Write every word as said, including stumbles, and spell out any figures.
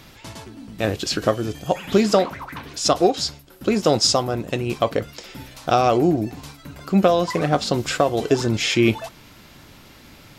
And it just recovered the... Oh, please don't... Su oops! Please don't summon any... Okay. Uh, ooh. Kumbela's gonna have some trouble, isn't she?